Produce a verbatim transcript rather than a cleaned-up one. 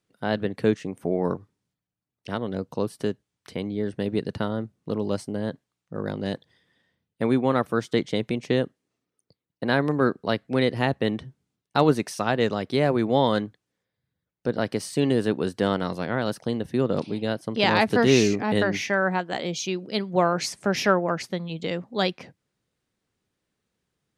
I had been coaching for, I don't know, close to ten years maybe at the time, a little less than that, or around that. And we won our first state championship. And I remember, like, when it happened, I was excited, like, yeah, we won. But, like, as soon as it was done, I was like, all right, let's clean the field up. We got something yeah, else I to do. Yeah, I and, for sure have that issue, and worse, for sure worse than you do. Like,